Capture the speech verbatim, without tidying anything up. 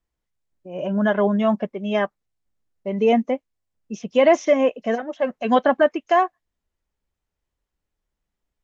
eh, en una reunión que tenía pendiente. Y si quieres, eh, quedamos en, en otra plática.